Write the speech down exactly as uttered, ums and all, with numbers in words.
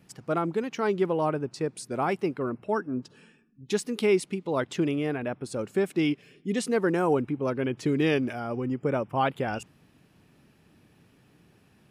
But I'm going to try and give a lot of the tips that I think are important, just in case people are tuning in at episode fifty. You just never know when people are going to tune in uh, when you put out podcasts.